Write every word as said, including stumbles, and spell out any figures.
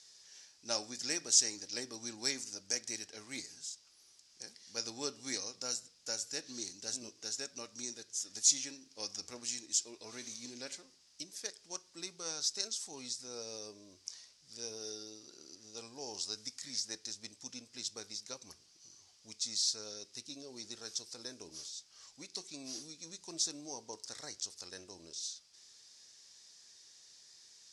Now, with Labour saying that Labour will waive the backdated arrears, yeah, by the word will, does does that mean, does, mm. not, does that not mean that the decision or the proposition is already unilateral? In fact, what Labour stands for is the, um, the, the laws, the decrees that has been put in place by this government, which is uh, taking away the rights of the landowners. We're talking, we, we concern more about the rights of the landowners.